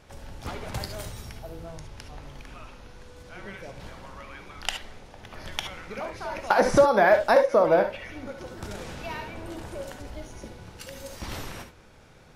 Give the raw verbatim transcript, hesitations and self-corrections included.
I, I got, I don't know. Um, I saw that. I saw that.